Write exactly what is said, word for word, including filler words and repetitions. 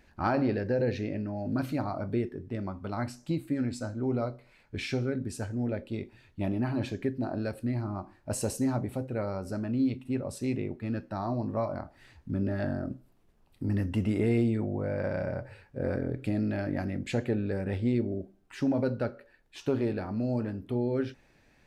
عالية لدرجة انه ما في عقبات قدامك، بالعكس كيف فيهم يسهلوا لك الشغل بيسهلوا لك. يعني نحن شركتنا ألفناها أسسناها بفترة زمنية كتير قصيرة، وكانت تعاون رائع من من الدي دي اي، وكان يعني بشكل رهيب، وشو ما بدك اشتغل عمول انتاج.